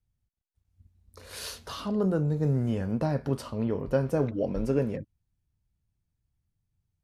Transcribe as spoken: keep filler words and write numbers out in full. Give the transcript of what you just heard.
他们的那个年代不常有，但在我们这个年，